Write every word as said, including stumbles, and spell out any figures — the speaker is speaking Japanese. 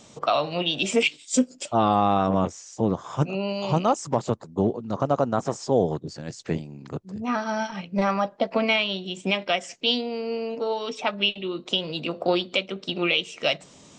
とかは無理ですね。ちょっと。ああ、まあ、そうだ。は、うーん。話す場所ってどう、なかなかなさそうですよね、スペイン語って。なあ、なあ、全くないです。なんか、スペイン語を喋る県に旅行行った時ぐらいしか